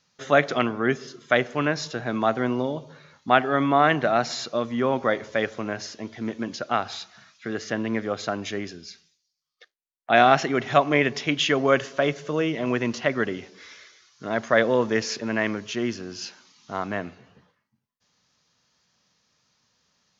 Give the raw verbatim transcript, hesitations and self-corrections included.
reflect on Ruth's faithfulness to her mother-in-law, might it remind us of your great faithfulness and commitment to us through the sending of your Son, Jesus. I ask that you would help me to teach your word faithfully and with integrity. And I pray all of this in the name of Jesus. Amen.